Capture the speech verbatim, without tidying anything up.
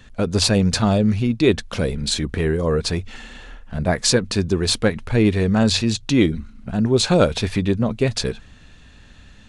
At the same time, he did claim superiority, and accepted the respect paid him as his due, and was hurt if he did not get it.